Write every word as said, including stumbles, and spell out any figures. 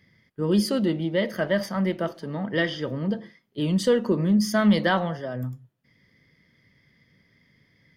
Le ruisseau de Bibet traverse un département, la Gironde, et une seule commune, Saint-Médard-en-Jalles.